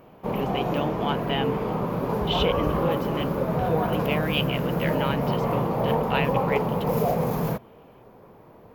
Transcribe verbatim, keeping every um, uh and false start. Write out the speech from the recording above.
because they don't want them shitting in the woods and then poorly burying it with their non-biodegradable